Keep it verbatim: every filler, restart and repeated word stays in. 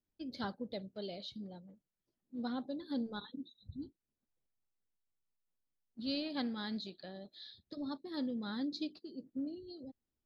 एक झाकू टेम्पल है शिमला में। वहां पे ना हनुमान जी। ये हनुमान जी का है। तो वहां पे हनुमान जी की इतनी